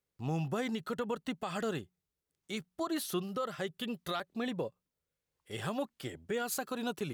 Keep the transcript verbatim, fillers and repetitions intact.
ମୁମ୍ବାଇ ନିକଟବର୍ତ୍ତୀ ପାହାଡ଼ରେ ଏପରି ସୁନ୍ଦର ହାଇକିଂ ଟ୍ରାକ୍ ମିଳିବ, ଏହା ମୁଁ କେବେ ଆଶା କରିନଥିଲି।